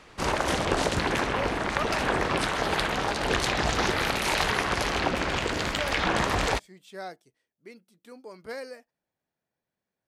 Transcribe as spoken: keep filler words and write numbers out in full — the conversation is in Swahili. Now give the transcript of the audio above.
Future yake binti tumbo mbele.